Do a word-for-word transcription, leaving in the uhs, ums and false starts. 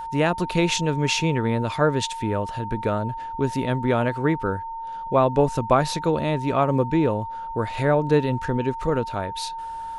The application of machinery in the harvest field had begun with the embryonic reaper, while both the bicycle and the automobile were heralded in primitive prototypes.